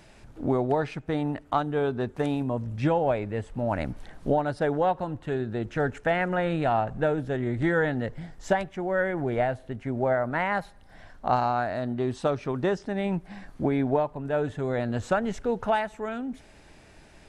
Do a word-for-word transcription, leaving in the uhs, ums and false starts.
We're worshiping under the theme of joy this morning. I want to say welcome to the church family. Uh, those that are here in the sanctuary, we ask that you wear a mask uh, and do social distancing. We welcome those who are in the Sunday school classrooms.